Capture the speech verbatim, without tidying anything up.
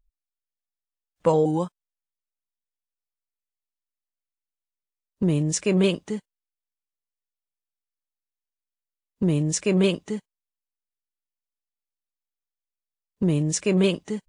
borger, menneskemængde, menneskemængde, menneskemængde,